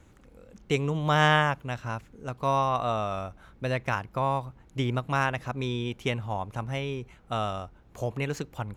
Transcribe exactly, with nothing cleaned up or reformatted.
เตียงนุ่มมากนะครับแล้วก็บรรยากาศก็ดีมากๆนะครับมีเทียนหอมทำให้ผมเนี่ยรู้สึกผ่อน